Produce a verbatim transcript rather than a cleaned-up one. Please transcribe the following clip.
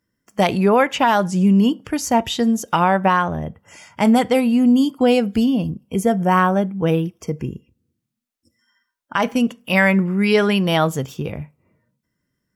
that your child's unique perceptions are valid and that their unique way of being is a valid way to be. I think Erin really nails it here.